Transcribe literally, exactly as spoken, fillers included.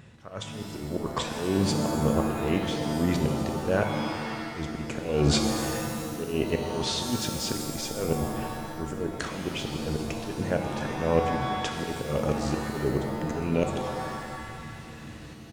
Costumes that wore clothes on the, on the apes. And the reason they did that is because they, in those suits in sixty-seven were very cumbersome, and they didn't have the technology to make a, a zipper that was good enough to